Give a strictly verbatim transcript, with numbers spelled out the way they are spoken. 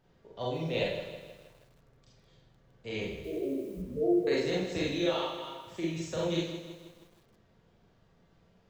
ao Inmetro. É, por exemplo, seria feição de